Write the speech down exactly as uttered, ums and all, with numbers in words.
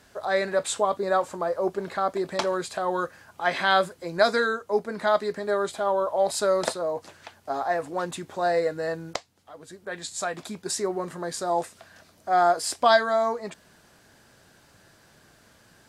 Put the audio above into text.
I ended up swapping it out for my open copy of Pandora's Tower. I have another open copy of Pandora's Tower also, so uh, I have one to play, and then I was I just decided to keep the sealed one for myself. Uh, Spyro...